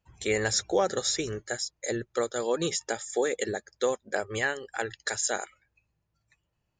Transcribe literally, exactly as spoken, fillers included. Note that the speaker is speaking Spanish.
Que en las cuatro cintas el protagonista fue el actor Damián Alcázar.